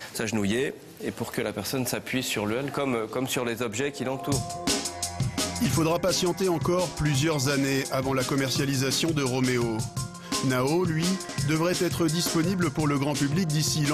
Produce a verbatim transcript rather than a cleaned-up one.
s'agenouiller et pour que la personne s'appuie sur le L comme, comme sur les objets qui l'entourent. Il faudra patienter encore plusieurs années avant la commercialisation de Roméo. Nao, lui, devrait être disponible pour le grand public d'ici